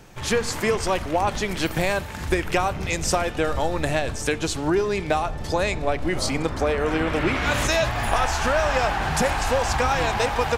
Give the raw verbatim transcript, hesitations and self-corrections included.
Just feels like watching Japan, they've gotten inside their own heads. They're just really not playing like we've seen them play earlier in the week. That's it! Australia takes full sky and they put them